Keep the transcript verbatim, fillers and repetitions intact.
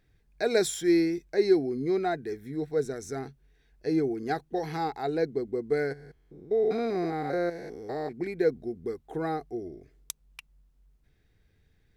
Ele sue eye wònyo na ɖeviwo ƒe zazã eye wònyakpɔ hã ale gbegbe be womagblẽe ɖe go gbe kura o.